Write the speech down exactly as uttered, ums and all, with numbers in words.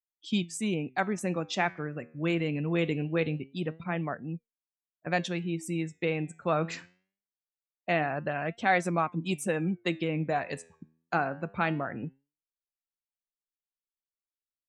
keep seeing. Every single chapter is like waiting and waiting and waiting to eat a pine marten. Eventually he sees Bane's cloak and uh, carries him off and eats him, thinking that it's uh, the pine marten.